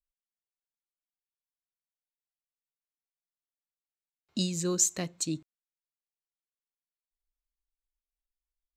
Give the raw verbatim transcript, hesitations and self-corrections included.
Isostatique.